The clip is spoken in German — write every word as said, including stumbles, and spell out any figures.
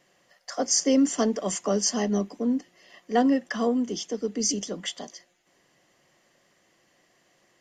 Trotzdem fand auf Golzheimer Grund lange kaum dichtere Besiedlung statt.